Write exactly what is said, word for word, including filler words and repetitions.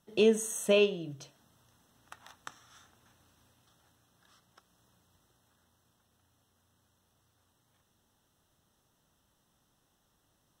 is saved.